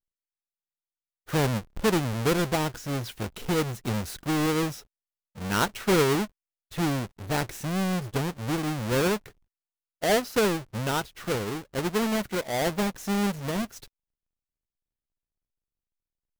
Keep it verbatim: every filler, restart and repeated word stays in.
From putting litter boxes for kids in schools, not true, to vaccines don't really work, also not true. Are we going after all vaccines next?